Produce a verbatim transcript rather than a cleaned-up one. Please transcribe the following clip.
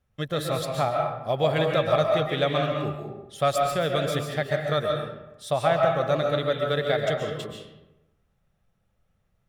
ମିତ ସଂସ୍ଥା ଅବହେଳିତ ଭାରତୀୟ ପିଲାମାନଙ୍କୁ ସ୍ୱାସ୍ଥ୍ୟ ଏବଂ ଶିକ୍ଷା କ୍ଷେତ୍ରରେ ସହାୟତା ପ୍ରଦାନ କରିବା ଦିଗରେ କାର୍ଯ୍ୟ କରୁଛି।